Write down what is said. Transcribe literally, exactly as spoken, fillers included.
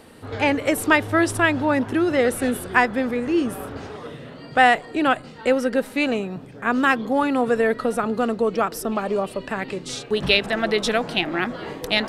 And it's my first time going through there since I've been released. But, you know, it was a good feeling. I'm not going over there because I'm going to go drop somebody off a package. We gave them a digital camera, and